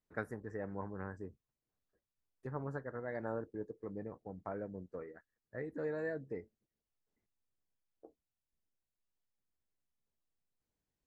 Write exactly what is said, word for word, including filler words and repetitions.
canción que se llama más o menos así. ¿Qué famosa carrera ha ganado el piloto colombiano Juan Pablo Montoya? Ahí todavía de antes.